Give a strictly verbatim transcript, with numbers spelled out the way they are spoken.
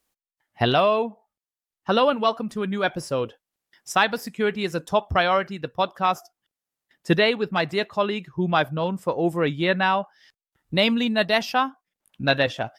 Hello? Hello and welcome to a new episode. Cybersecurity is a top priority, the podcast. Today with my dear colleague, whom I've known for over a year now, namely Nadesha. Nadesha,